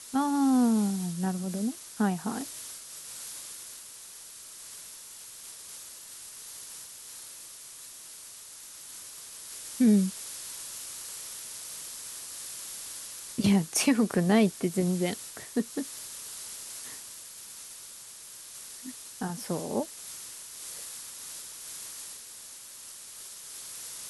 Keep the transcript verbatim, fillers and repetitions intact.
ああ、なるほどね。はいはい。うん。いや、強くないって全然。あ、そ